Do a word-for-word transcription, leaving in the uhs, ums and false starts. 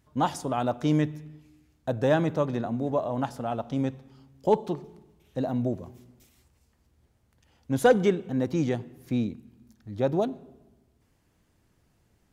نحصل على قيمة الديامتر للأنبوبة أو نحصل على قيمة قطر الأنبوبة. نسجل النتيجة في الجدول.